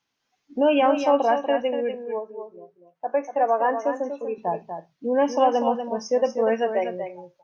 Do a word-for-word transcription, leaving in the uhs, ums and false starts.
No hi ha un sol rastre de virtuosisme, cap extravagància o sensualitat, ni una sola demostració de proesa tècnica.